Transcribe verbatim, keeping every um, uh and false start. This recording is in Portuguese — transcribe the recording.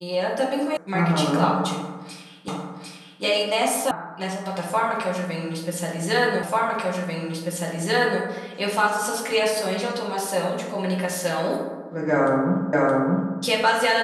E ela também foi Marketing Cloud. E, e aí nessa, nessa plataforma que eu já venho me especializando, forma que eu já venho me especializando, eu faço essas criações de automação, de comunicação. Legal, legal. Que é baseada